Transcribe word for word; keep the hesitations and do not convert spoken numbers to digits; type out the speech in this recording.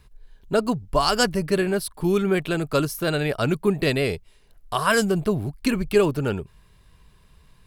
నాకు బాగా దగ్గరైన స్కూల్మేట్లను కలుస్తానని అనుకుంటేనే ఆనందంతో ఉక్కిరిబిక్కిరి అవుతున్నాను.